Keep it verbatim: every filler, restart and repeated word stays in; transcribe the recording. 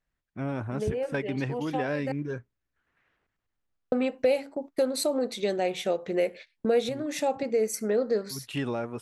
Aham, você Meu consegue Deus, o mergulhar shopping ainda. eu me perco porque eu não sou muito de andar em shopping, né? Imagina um shopping desse, meu O Deus. de lá